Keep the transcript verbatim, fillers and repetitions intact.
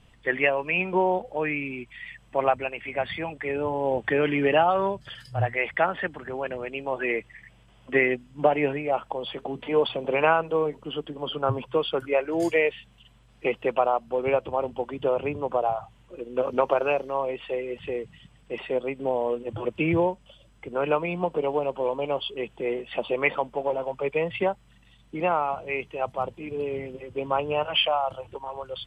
del día domingo. Hoy por la planificación quedó quedó liberado para que descanse, porque bueno, venimos de, de varios días consecutivos entrenando, incluso tuvimos un amistoso el día lunes, este para volver a tomar un poquito de ritmo, para no, no perder, ¿no? ese ese ese ritmo deportivo, que no es lo mismo, pero bueno, por lo menos este se asemeja un poco a la competencia. Y nada, este a partir de, de, de mañana ya retomamos los